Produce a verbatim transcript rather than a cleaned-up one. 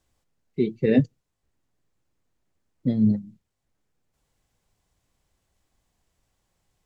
ठीक है। हम्म।